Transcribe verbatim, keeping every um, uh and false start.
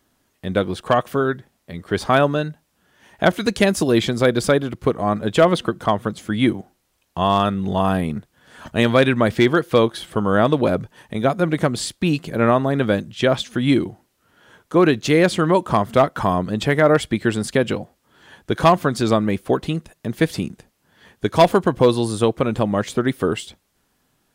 and Douglas Crockford, and Chris Heilman. After the cancellations, I decided to put on a JavaScript conference for you, online. I invited my favorite folks from around the web and got them to come speak at an online event just for you. Go to j s remote conf dot com and check out our speakers and schedule. The conference is on May fourteenth and fifteenth. The call for proposals is open until March thirty-first.